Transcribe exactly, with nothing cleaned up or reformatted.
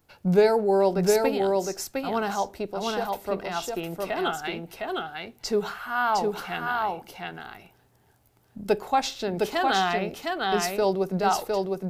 their world expands. Their world expands. I want to help people I want to help from asking, from can asking, I, can I, to how, to can how I, can I. The question, the question, I, can I, is filled with doubt. Is filled with